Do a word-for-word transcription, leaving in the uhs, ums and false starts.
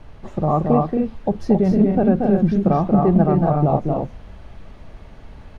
Fraglich, ob sie den imperativen Sprachen den Rang ablauf.